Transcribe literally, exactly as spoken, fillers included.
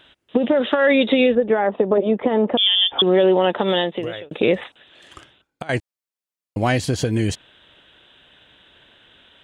We prefer you to use the drive-thru, but you can come. We really want to come in and see right. the showcase. All right. Why is this a news?